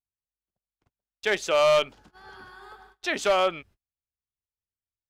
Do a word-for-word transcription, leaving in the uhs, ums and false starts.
Jason! Jason!